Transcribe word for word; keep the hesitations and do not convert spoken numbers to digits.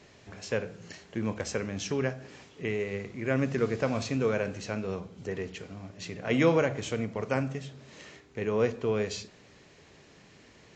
Hacer, tuvimos que hacer mensura eh, y realmente lo que estamos haciendo es garantizando derechos, ¿no? Es decir, hay obras que son importantes, pero esto es